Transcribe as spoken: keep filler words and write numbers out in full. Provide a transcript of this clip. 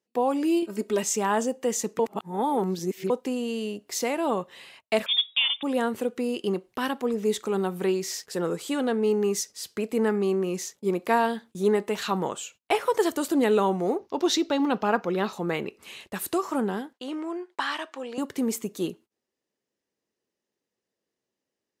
πόλη διπλασιάζεται σε homes, ότι ξέρω, έρχονται πολλοί άνθρωποι, είναι πάρα πολύ δύσκολο να βρεις ξενοδοχείο να μείνεις, σπίτι να μείνεις, γενικά γίνεται χαμός. Έχοντας αυτό στο μυαλό μου, όπως είπα, ήμουν πάρα πολύ αγχωμένη. Ταυτόχρονα ήμουν πάρα πολύ οπτιμιστική.